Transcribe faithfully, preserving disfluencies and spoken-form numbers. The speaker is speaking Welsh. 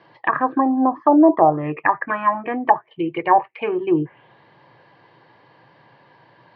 achos mae'n noson Nadolig ac mae angen dathlu gyda'r teulu.